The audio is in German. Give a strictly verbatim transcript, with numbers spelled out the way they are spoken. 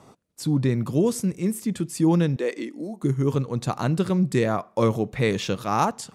Zu den großen Institutionen der E U gehören unter anderem der Europäische Rat